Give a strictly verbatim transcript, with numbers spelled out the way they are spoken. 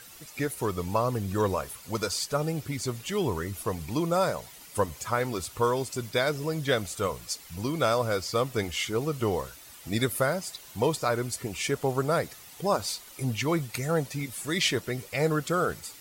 Gift for the mom in your life with a stunning piece of jewelry from Blue Nile. From timeless pearls to dazzling gemstones, Blue Nile has something she'll adore. Need it fast? Most items can ship overnight. Plus, enjoy guaranteed free shipping and returns.